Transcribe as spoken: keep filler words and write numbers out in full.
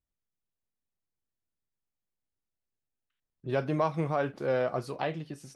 Ja, die machen halt, äh, also eigentlich ist es